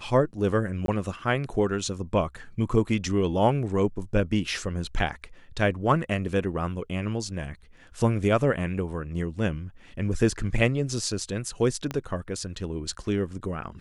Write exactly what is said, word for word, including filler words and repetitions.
heart, liver, and one of the hindquarters of the buck, Mukoki drew a long rope of babiche from his pack, tied one end of it around the animal's neck, flung the other end over a near limb, and with his companion's assistance hoisted the carcass until it was clear of the ground.